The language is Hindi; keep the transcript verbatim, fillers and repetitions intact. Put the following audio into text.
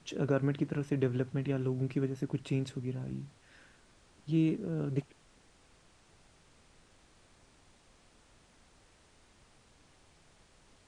गवर्नमेंट की तरफ से डेवलपमेंट या लोगों की वजह से कुछ चेंज हो रहा है, ये दिख।